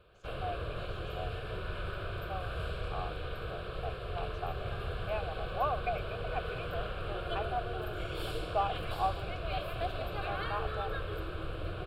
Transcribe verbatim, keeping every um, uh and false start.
Gotten all the way to the end and not done